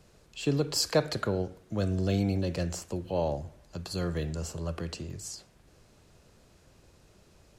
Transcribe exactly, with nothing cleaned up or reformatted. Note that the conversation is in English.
She looked skeptical when leaning against the wall, observing the celebrities.